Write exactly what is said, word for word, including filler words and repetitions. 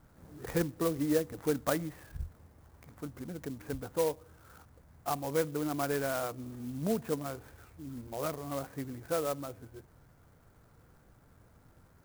ejemplo, guía, que fue el país, que fue el primero que se empezó a mover de una manera mucho más moderna, más civilizada, más...